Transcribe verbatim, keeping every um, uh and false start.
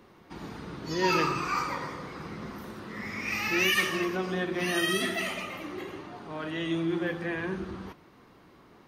ये देखो ये तो एकदम लेट गए हैं अभी और ये यूं भी बैठे हैं।